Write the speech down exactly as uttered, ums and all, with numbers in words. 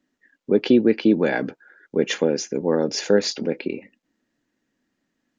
WikiWikiWeb, which was the world's first wiki.